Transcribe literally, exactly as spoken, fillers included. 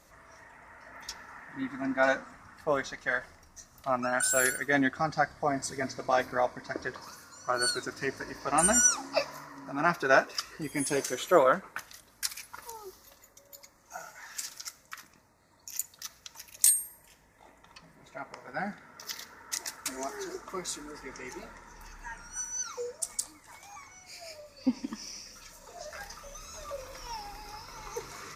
You've even got it fully secure on there. So again, your contact points against the bike are all protected by those bits of tape that you put on there. And then after that, you can take your stroller strap over there. You want to, of course, remove your baby.